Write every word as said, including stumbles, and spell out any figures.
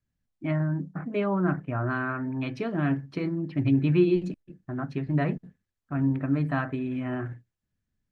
Ờ, ếch bi ô là kiểu là ngày trước là trên truyền hình ti vi ấy chị, là nó chiếu trên đấy. Còn còn bây giờ thì à,